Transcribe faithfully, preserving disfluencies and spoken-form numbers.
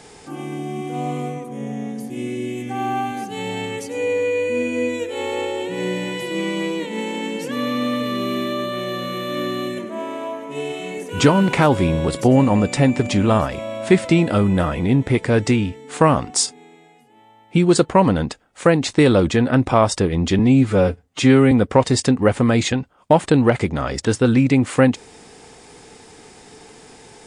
John Calvin was born on the tenth of July, fifteen oh nine in Picardy, France. He was a prominent French theologian and pastor in Geneva during the Protestant Reformation, often recognized as the leading French